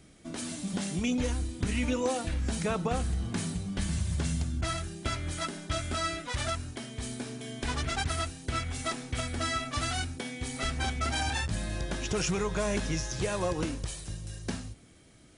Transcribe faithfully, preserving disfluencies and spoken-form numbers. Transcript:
Меня привела кабак. Что ж вы ругаетесь, дьяволы?